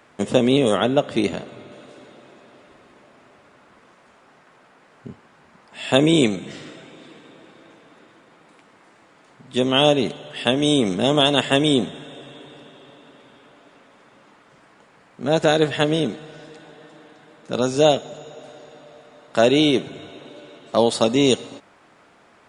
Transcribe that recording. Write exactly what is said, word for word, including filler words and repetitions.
من فمه ويعلق فيها. حميم جمعالي حميم، ما معنى حميم؟ ما تعرف حميم؟ رزاق قريب أو صديق.